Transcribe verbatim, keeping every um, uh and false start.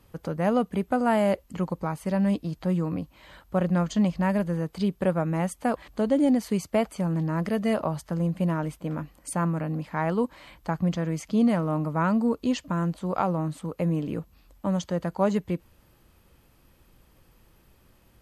To delo pripala je drugopplasiranoj Ito Yumi. Pored novčanih nagrada za tri prva mesta, dodeljene su i specijalne nagrade ostalim finalistima: Samoran Mihajlu, takmičaru iz Kine Long Wangu i Špancu Alonsu Emiliju. Ono što je također pri